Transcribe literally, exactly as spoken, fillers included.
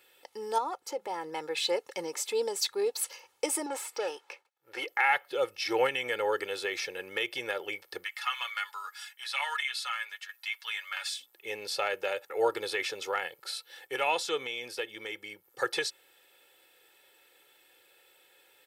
Not to ban membership in extremist groups is a mistake. The act of joining an organization and making that leap to become a member is already a sign that you're deeply enmeshed inside that organization's ranks. It also means that you may be participating